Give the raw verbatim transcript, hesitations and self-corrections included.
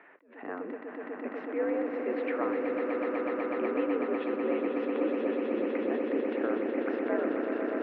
Pound. Experience is trying. A meaning which is made is term experiment.